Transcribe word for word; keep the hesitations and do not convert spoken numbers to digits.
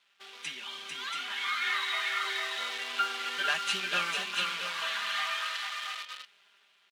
Latin girl.